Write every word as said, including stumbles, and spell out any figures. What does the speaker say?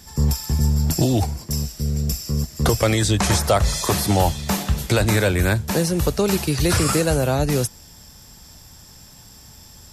Uh, to pa ni zdaj čist tak, kot smo planirali, ne? Jaz sem po tolikih letih dela na radiju